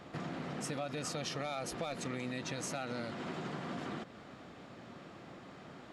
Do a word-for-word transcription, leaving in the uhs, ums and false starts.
se va desfășura spațiului necesar